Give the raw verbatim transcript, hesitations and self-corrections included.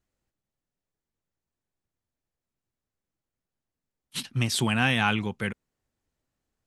Me suena de algo, pero